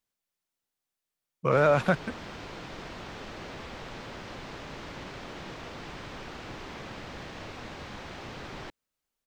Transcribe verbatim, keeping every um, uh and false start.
Bayağı